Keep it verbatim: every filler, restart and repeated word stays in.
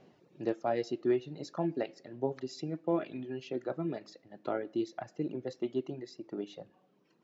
The fire situation is complex and both the Singapore and Indonesian governments and authorities are still investigating the situation.